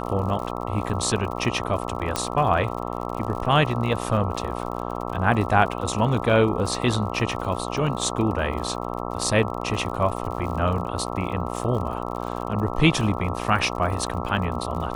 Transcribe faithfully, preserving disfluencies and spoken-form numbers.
or not he considered Chichikov to be a spy, he replied in the affirmative, and added that as long ago as his and Chichikov's joint school days, the said Chichikov had been known as the Informer, and repeatedly been thrashed by his companions on that